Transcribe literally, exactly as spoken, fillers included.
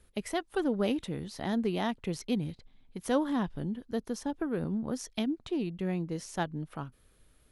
Except for the waiters and the actors in it, it so happened that the supper-room was empty during this sudden frolic.